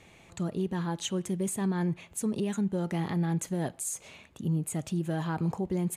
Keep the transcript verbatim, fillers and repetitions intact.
Doktor Eberhard Schulte-Wissermann zum Ehrenbürger ernannt wird. Die Initiative haben Koblenz